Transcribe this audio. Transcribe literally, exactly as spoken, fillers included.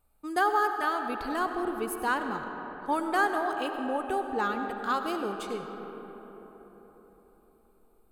અમદાવાદના વિઠલાપુર વિસ્તારમાં હોન્ડાનો એક મોટો પ્લાન્ટ આવેલો છે.